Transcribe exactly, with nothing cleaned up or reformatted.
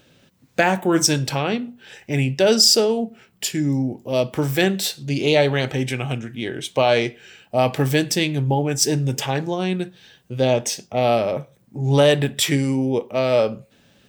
backwards in time, and he does so to uh, prevent the A I rampage in one hundred years by uh, preventing moments in the timeline that uh, led to uh,